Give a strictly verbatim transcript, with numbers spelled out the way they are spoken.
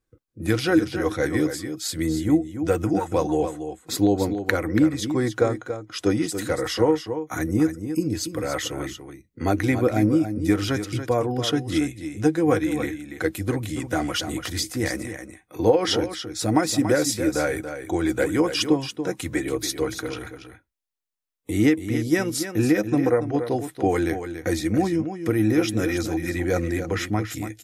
Держали трех овец, свинью да двух волов. Словом, кормились кое-как, что есть хорошо, а нет и не спрашивай. Могли бы они держать и пару лошадей, договорили, как и другие тамошние крестьяне. Лошадь сама себя съедает, коли дает что, так и берет столько же. Епиенц летом работал в поле, а зимою прилежно резал деревянные башмаки.